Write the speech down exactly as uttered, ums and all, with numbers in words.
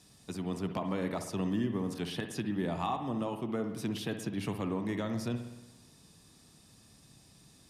Also über unsere Bamberger Gastronomie, über unsere Schätze, die wir haben und auch über ein bisschen Schätze, die schon verloren gegangen sind.